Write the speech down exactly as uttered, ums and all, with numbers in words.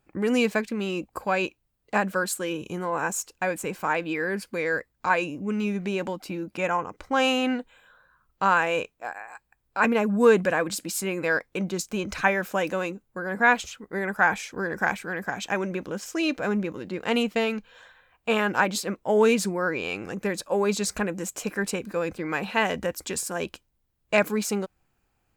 really affected me quite adversely in the last, I would say, five years, where I wouldn't even be able to get on a plane. I, uh, I mean, I would, but I would just be sitting there and just the entire flight going, we're gonna crash, we're gonna crash, we're gonna crash, we're gonna crash. I wouldn't be able to sleep, I wouldn't be able to do anything, and I just am always worrying. Like, there's always just kind of this ticker tape going through my head that's just like, every single